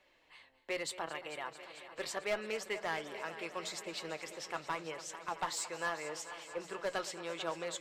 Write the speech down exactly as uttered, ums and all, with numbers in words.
Pere Esparreguera, per saber amb més detall en què consisteixen aquestes campanyes apassionades, hem trucat al senyor Jaume